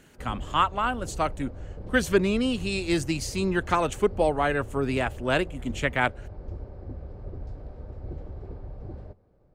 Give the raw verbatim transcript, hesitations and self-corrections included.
Hotline. Let's talk to Chris Vannini. He is the senior college football writer for The Athletic. You can check out